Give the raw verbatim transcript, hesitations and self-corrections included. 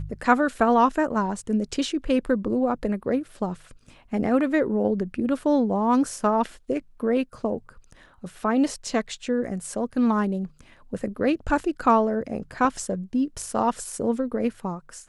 The cover fell off at last, and the tissue paper blew up in a great fluff, and out of it rolled a beautiful, long, soft, thick gray cloak of finest texture and silken lining, with a great puffy collar and cuffs of deep, soft, silver gray fox.